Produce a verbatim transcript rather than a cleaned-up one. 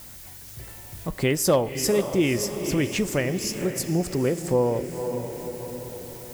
Okay, so select these three keyframes. Let's move to left for